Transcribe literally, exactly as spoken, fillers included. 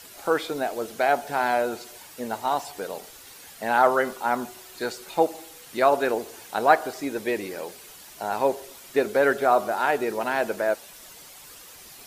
person that was baptized in the hospital. And I rem I'm just hope y'all did, a, I'd like to see the video. I hope did a better job than I did when I had to baptize.